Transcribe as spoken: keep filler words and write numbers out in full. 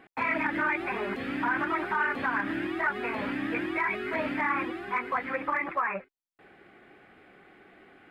Area Norte, Armamon Armlock, Subday, it's start playtime, and was reborn twice.